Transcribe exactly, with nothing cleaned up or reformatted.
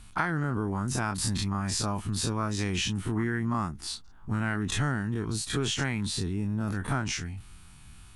I remember once absenting myself from civilization for weary months. When I returned, it was to a strange city in another country.